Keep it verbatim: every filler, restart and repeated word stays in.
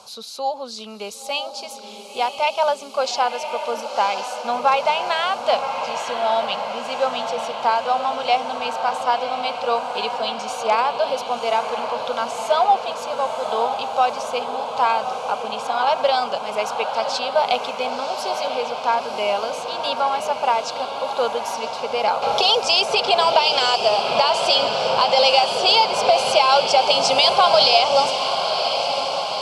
sussurros de indecentes e até aquelas encoxadas propositais. Não vai dar em nada, disse um homem, visivelmente excitado, a uma mulher no mês passado no metrô. Ele foi indiciado, responderá por importunação ofensiva ao pudor e pode ser multado. A punição ela é branda, mas a expectativa é que denúncias e o resultado delas inibam essa prática por todo o Distrito Federal. Quem disse que não dá em nada? Dá sim. A Delegacia Especial de Atendimento à Mulher lançou